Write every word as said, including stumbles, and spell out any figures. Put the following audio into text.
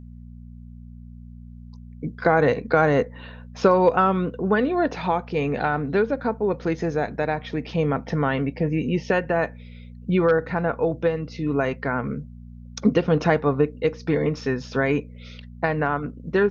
Got it, got it. So, um, when you were talking, um, there's a couple of places that that actually came up to mind because you, you said that you were kind of open to like um different type of e- experiences, right? And um, there's